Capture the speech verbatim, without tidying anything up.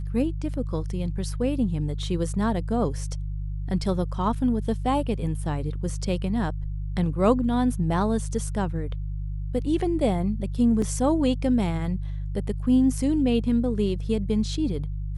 great difficulty in persuading him that she was not a ghost, until the coffin with the faggot inside it was taken up, and Grognon's malice discovered. But even then the king was so weak a man that the queen soon made him believe he had been cheated,